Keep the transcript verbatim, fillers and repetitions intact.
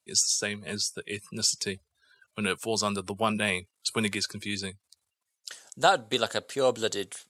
is the same as the ethnicity. When it falls under the one name, it's when it gets confusing. That would be like a pure-blooded